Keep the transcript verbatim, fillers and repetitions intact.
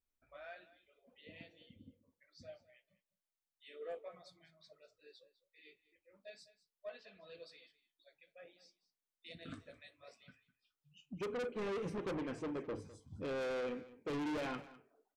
mal y luego bien y como que no se sabe muy bien. Y Europa más o menos hablaste de eso. Eh, mi pregunta es, ¿cuál es el modelo a seguir? O sea, ¿qué país tiene el internet más libre? Yo creo que es una combinación de cosas. Eh, te diría,